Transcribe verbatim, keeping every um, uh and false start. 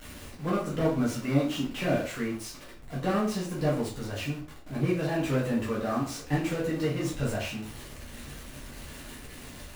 One of the dogmas of the ancient church reads, "A dance is the devil's possession, and he that entereth into a dance entereth into his possession."